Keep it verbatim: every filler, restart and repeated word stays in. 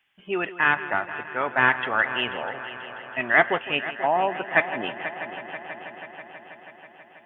He would ask us to go back to our easels and replicate all the techniques.